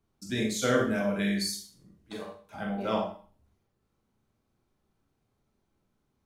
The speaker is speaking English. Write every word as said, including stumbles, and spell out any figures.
is being served nowadays, you know, time will yeah. tell.